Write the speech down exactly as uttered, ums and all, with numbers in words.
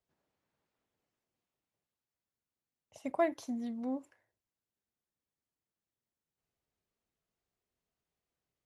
C'est quoi le Kidibou?